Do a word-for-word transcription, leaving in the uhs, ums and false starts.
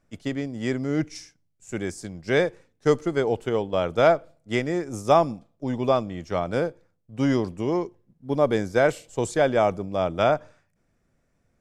iki bin yirmi üç süresince köprü ve otoyollarda yeni zam uygulanmayacağını duyurdu. Buna benzer sosyal yardımlarla